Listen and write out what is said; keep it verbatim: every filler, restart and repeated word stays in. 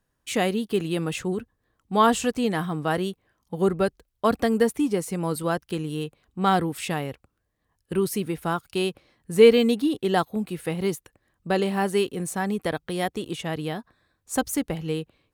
شاعری کے لیے مشہور معاشرتی ناہمواری، غربت اور تنگ دستی جیسے موضوعات کے لیے معروف شاعر روسی وفاق کے زیر نگین علاقوں کی فہرست بلحاظ انسانی ترقیاتی اشاریہ سب سے پہلے